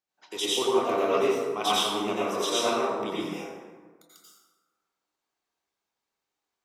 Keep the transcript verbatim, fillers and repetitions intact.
Es por cada vez más comida procesada o pilla.